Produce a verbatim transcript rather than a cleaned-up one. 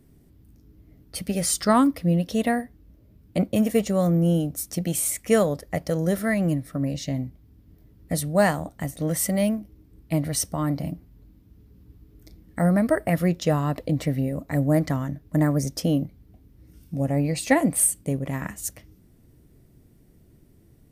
To be a strong communicator, an individual needs to be skilled at delivering information, as well as listening and responding. I remember every job interview I went on when I was a teen. What are your strengths? They would ask.